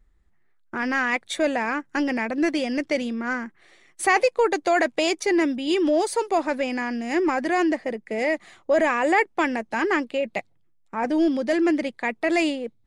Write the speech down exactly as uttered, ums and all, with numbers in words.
ஆனா ஆக்சுவலா அங்க நடந்தது என்ன தெரியுமா? சதி கூட்டத்தோட பேச்சை நம்பி மோசம் போக வேணான்னு மதுராந்தகருக்கு ஒரு அலர்ட் பண்ணத்தான் நான் கேட்டேன். அதுவும் முதல் மந்திரி கட்டளை